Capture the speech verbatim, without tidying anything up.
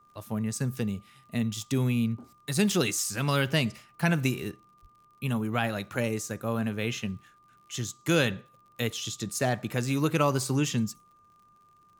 California Symphony, and just doing essentially similar things. Kind of the, you know, we write like praise, like, oh, innovation, which is good. It's just, it's sad because you look at all the solutions,